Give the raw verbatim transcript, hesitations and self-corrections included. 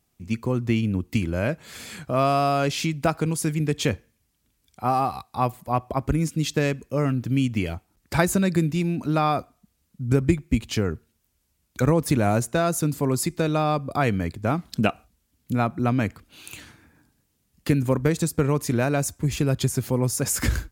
ridicol de inutile uh, și dacă nu se vinde ce? A, a, a, a prins niște earned media. Hai să ne gândim la the big picture. Roțile astea sunt folosite la iMac, da? Da. La, la Mac. Când vorbești despre roțile alea, spui și la ce se folosesc.